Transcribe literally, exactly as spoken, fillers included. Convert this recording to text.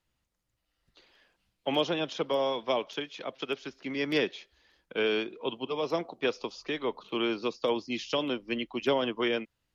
O marzenia trzeba walczyć, a przede wszystkim je mieć. Odbudowa Zamku Piastowskiego, który został zniszczony w wyniku działań wojennych,